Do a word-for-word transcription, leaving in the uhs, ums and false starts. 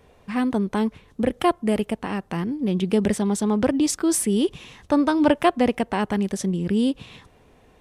tentang berkat dari ketaatan dan juga bersama-sama berdiskusi tentang berkat dari ketaatan itu sendiri.